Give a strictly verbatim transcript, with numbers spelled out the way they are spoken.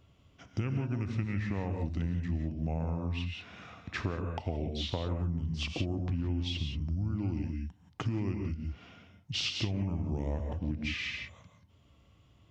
Then we're going to finish off with Angel of Mars, a track called Siren and Scorpio, some really good stoner rock, which